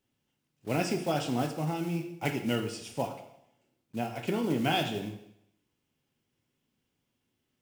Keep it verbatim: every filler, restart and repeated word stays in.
When I see flashing lights behind me, I get nervous as fuck. Now, I can only imagine